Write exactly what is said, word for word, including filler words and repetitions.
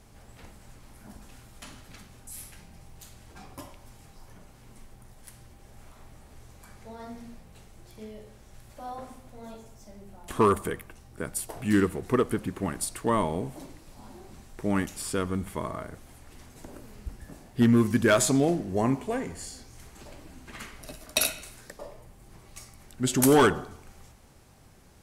One, two, twelve point seven five. Perfect. That's beautiful. Put up fifty points. twelve point seven five. He moved the decimal one place. Mister Ward.